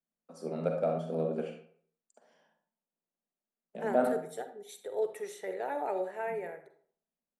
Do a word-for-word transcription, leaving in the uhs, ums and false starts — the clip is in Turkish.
zorunda kalmış olabilir. Yani Ha, ben tabii canım işte o tür şeyler var. O her yerde.